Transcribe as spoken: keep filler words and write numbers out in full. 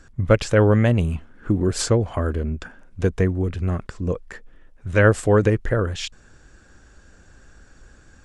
But there were many who were so hardened that they would not look. Therefore they perished.